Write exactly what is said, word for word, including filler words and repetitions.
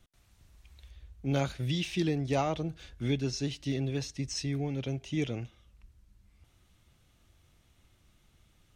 Nach wie vielen Jahren würde sich die Investition rentieren?